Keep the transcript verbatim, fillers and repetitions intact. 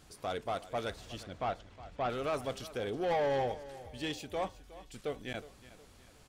Stary, patrz, patrz jak ci cisnę, patrz. Patrz, raz, dwa, trzy, cztery. Ło! Widzieliście to? Czy to? Nie.